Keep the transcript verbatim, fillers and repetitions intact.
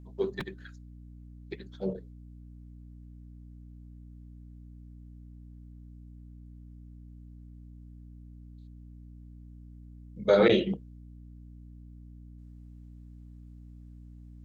au télétravail. Bah oui.